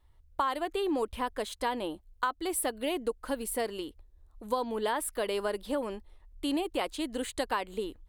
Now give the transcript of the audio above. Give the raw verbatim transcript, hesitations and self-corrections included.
पार्वती मोठ्या कष्टाने आपले सगळे दुःख विसरली व मुलास कडेवर घेऊन तिने त्याची दृष्ट काढली.